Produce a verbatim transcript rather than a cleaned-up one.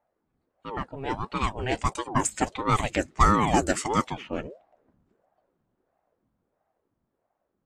Emakumea botere honetatik baztertu beharrik ez da, defendatu zuen.